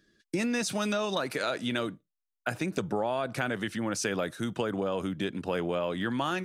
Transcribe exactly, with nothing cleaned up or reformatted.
In this one, though, like, uh, you know, I think the broad kind of, if you want to say like who played well, who didn't play well, your mind